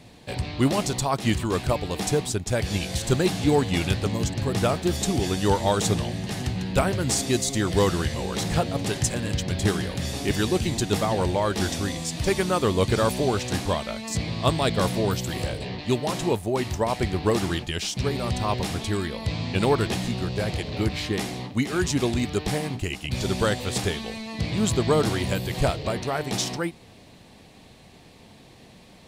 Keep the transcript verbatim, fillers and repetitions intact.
We want to talk you through a couple of tips and techniques to make your unit the most productive tool in your arsenal. Diamond skid steer rotary mowers cut up to ten inch material. If you're looking to devour larger trees, take another look at our forestry products. Unlike our forestry head, you'll want to avoid dropping the rotary dish straight on top of material. In order to keep your deck in good shape, we urge you to leave the pancaking to the breakfast table. Use the rotary head to cut by driving straight